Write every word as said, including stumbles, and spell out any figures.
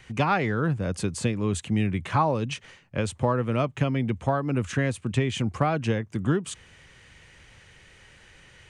Geyer, that's at Saint Louis Community College, as part of an upcoming Department of Transportation project. The group's